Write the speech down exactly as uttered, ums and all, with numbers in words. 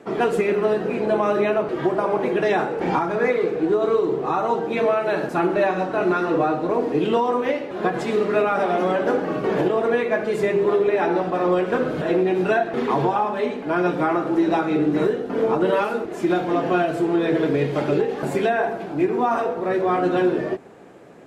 மக்கள் சேர்வதற்கு இந்த மாதிரியான போட்டா போட்டி கிடையாது. ஆகவே இது ஒரு ஆரோக்கியமான சண்டையாகத்தான் நாங்கள் பார்க்கிறோம். எல்லோருமே கட்சி உறுப்பினராக வர வேண்டும், எல்லோருமே கட்சி செயற்குழுவிலே அங்கம் பெற வேண்டும் என்கின்ற அவாவை நாங்கள் காணக்கூடியதாக இருந்தது. அதனால் சில குழப்ப சூழ்நிலைகளும் ஏற்பட்டது, சில நிர்வாக குறைபாடுகள்